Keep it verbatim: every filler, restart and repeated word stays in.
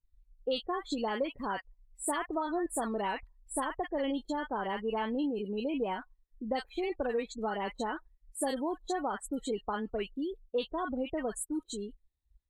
एका शिलालेखात सातवाहन सम्राट सातकर्णीच्या कारागिरांनी निर्मिलेल्या दक्षिण प्रवेशद्वाराच्या सर्वोच्च वास्तुशिल्पांपैकी एका भेटवस्तूची